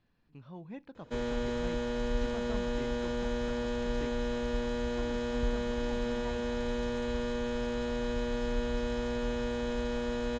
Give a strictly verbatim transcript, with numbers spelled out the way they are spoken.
Hầu hết các cặp vợ chồng hiện nay chưa quan tâm đến công tác chăm sóc trước sinh.